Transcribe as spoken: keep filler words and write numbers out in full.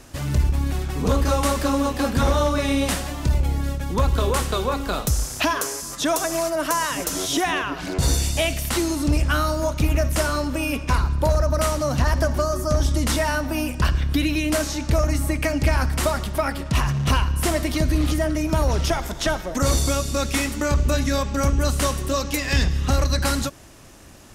Waka waka waka going. Waka waka waka. Ha! 上半にものハイ Yeah! Excuse me, I'm walking a zombie. あ、ボロボロの旗暴走してジャンビー。あ、ギリギリのしっこりして感覚パキパキ。ははせめて記憶に刻んで今をチャップチャップ。ブロッブロッブキンブロッブヨブロッブロソフトキン。腹で感情